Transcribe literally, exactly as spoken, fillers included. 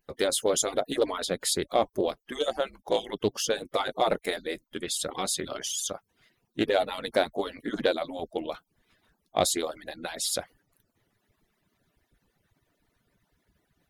Opias voi saada ilmaiseksi apua työhön, koulutukseen tai arkeen liittyvissä asioissa. Ideana on ikään kuin yhdellä luukulla asioiminen näissä.